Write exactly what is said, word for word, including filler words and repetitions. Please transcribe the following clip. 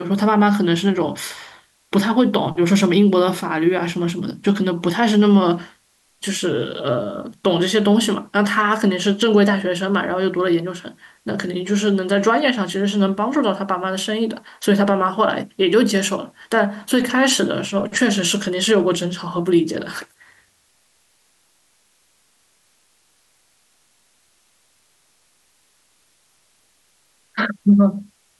如说他爸妈可能是那种不太会懂，比如说什么英国的法律啊什么什么的，就可能不太是那么就是呃懂这些东西嘛。那他肯定是正规大学生嘛，然后又读了研究生，那肯定就是能在专业上其实是能帮助到他爸妈的生意的，所以他爸妈后来也就接受了。但最开始的时候，确实是肯定是有过争吵和不理解的。